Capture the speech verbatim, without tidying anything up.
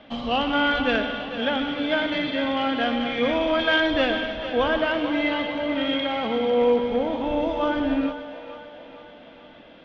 صمد لم يلد ولم يولد ولم يكن له